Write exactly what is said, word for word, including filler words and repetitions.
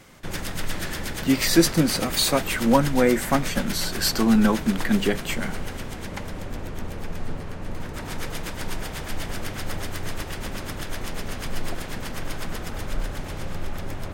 The existence of such one-way functions is still an open conjecture.